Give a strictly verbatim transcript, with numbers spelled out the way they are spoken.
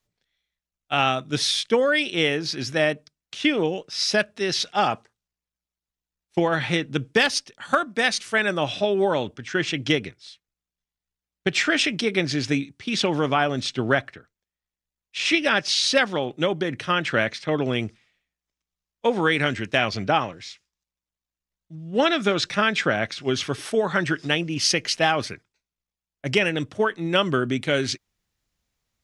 Uh, the story is, is that Q set this up for his, the best, her best friend in the whole world, Patricia Giggins. Patricia Giggins is the Peace Over Violence director. She got several no-bid contracts totaling over eight hundred thousand dollars. One of those contracts was for four hundred ninety-six thousand dollars. Again, an important number because